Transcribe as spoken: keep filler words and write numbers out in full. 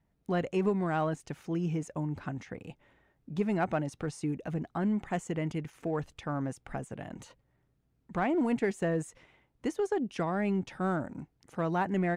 led Evo Morales to flee his own country, giving up on his pursuit of an unprecedented fourth term as president. Brian Winter says this was a jarring turn for a Latin American